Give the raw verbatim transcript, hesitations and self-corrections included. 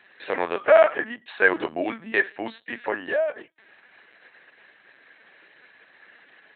sono dotate di pseudobulbi e fusti fogliari.